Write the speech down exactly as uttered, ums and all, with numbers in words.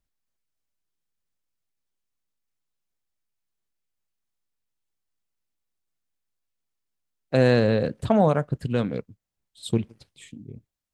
Ee, tam olarak hatırlamıyorum. Solid düşündüğüm.